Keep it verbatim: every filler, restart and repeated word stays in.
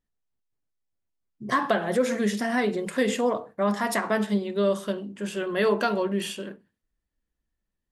他本来就是律师，但他已经退休了，然后他假扮成一个很就是没有干过律师。